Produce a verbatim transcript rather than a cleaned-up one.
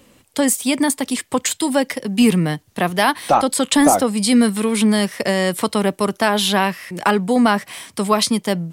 To jest jedna z takich pocztówek Birmy, prawda? Tak, to, co często tak. widzimy w różnych e, fotoreportażach, albumach, to właśnie te